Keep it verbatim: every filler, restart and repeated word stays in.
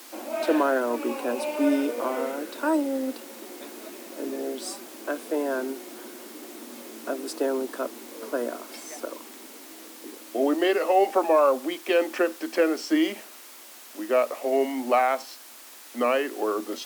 tomorrow because we are tired. And there's a fan of the Stanley Cup playoffs, so. Well, we made it home from our weekend trip to Tennessee. We got home last night or this